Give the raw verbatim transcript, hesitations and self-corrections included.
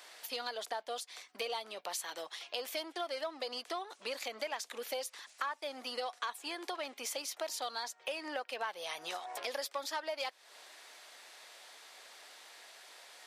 a los datos del año pasado. El centro de Don Benito, Virgen de las Cruces, ha atendido a ciento veintiséis personas en lo que va de año. El responsable de